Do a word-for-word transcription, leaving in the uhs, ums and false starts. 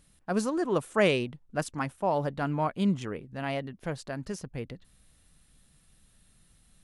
I was a little afraid lest my fall had done more injury than I had at first anticipated.